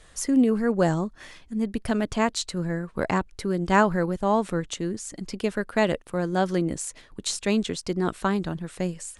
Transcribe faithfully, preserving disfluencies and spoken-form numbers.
who knew her well and had become attached to her were apt to endow her with all virtues and to give her credit for a loveliness which strangers did not find on her face.